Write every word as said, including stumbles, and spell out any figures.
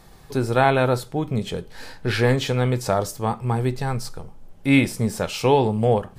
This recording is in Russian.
Израиля распутничать с женщинами царства Моавитянского. И снисошел Мор